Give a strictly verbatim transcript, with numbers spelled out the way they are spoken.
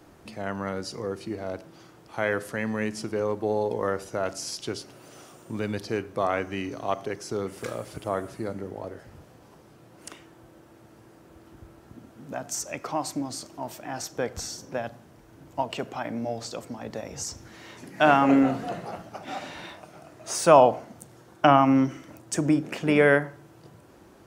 cameras, or if you had higher frame rates available, or if that's just limited by the optics of uh, photography underwater. That's a cosmos of aspects that occupy most of my days. Um, so, um, to be clear,